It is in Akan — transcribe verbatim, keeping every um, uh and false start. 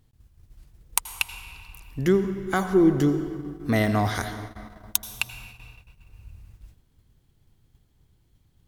Du ahorow du mɛyɛ no ha.